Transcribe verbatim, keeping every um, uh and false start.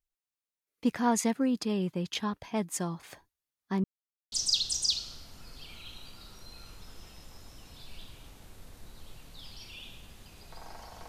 Because every day they chop heads off, I'm...